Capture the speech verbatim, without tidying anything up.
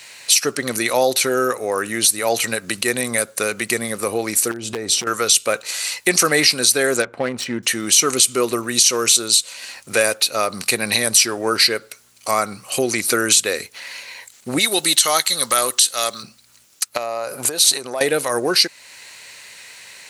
stripping of the altar or use the alternate beginning at the beginning of the Holy Thursday service. But information is there that points you to Service Builder resources that um, can enhance your worship on Holy Thursday. We will be talking about um, uh, this in light of our worship